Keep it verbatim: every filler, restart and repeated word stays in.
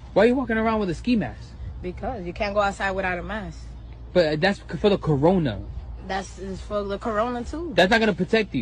Why are you walking around with a ski mask? Because you can't go outside without a mask. But that's for the corona. That's for the corona too. That's not gonna protect you.